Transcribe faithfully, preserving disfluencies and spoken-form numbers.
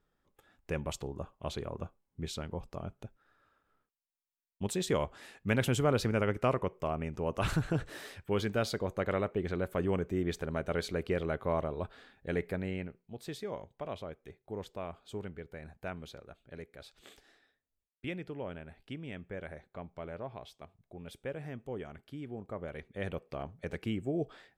tempastulta asialta missään kohtaa. Että. Mutta siis joo, mennäänkö me syvälle se, mitä tämä kaikki tarkoittaa, niin tuota, voisin tässä kohtaa käydä läpi sen leffan juonitiivistelmä, ei tarvitse kierrellä ja kaarella. Elikkä niin, mutta siis joo, Parasite kuulostaa suurin piirtein tämmöiseltä. Elikkäs pienituloinen Kimien perhe kamppailee rahasta, kunnes perheen pojan Ki-Woon kaveri ehdottaa, että Ki-Woo